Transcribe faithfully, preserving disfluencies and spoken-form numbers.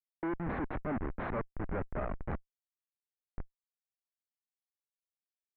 eighty-six hundred subject up.